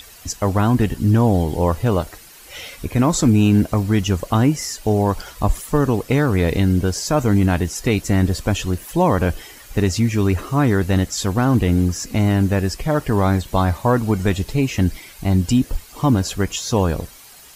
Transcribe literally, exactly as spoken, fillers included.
is a rounded knoll or hillock. It can also mean a ridge of ice or a fertile area in the southern United States and especially Florida that is usually higher than its surroundings and that is characterized by hardwood vegetation and deep humus-rich soil.